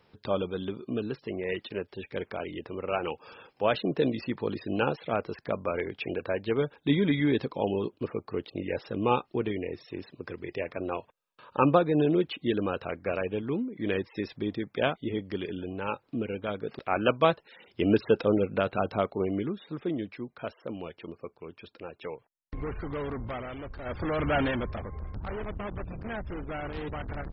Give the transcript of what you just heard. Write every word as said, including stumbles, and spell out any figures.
ታለበልብ መለስተኛ የጭነት ተሽከርካሪ እየተመራ ነው። በዋሽንግተን ዲሲ ፖሊስና ስርዓተ አስከባሪዎች እንደታጀበ ልዩ ልዩ የተቃውሞ መፈክሮችን እያሰማ ወደ ዩናይትድ ስቴትስ ምክር ቤት ያቀናው። አምባገነኖች የልማት አጋር አይደሉም። ዩናይትድ ስቴትስ በኢትዮጵያ የሕግ ልዕልና መረጋገጥ አለባት፣ የምትሰጠውን እርዳታ ታቁም የሚሉ ሰልፈኞቹ ካሰሟቸው መፈክሮች ውስጥ ናቸው። ጎሹ ገብሩ ይባላል። ከፍሎሪዳ ነው የመጣሁት። የመጣሁበት ምክንያት ዛሬ ባገራ